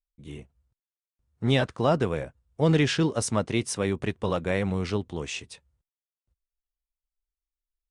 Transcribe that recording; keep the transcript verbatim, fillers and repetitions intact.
Ги. Не откладывая, он решил осмотреть свою предполагаемую жилплощадь.